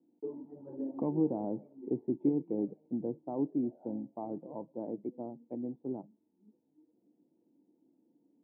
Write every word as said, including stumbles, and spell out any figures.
Kouvaras is situated in the southeastern part of the Attica Peninsula.